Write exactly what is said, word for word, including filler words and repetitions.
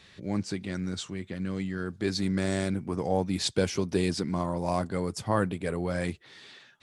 once again this week. I know you're a busy man with all these special days at Mar-a-Lago. It's hard to get away.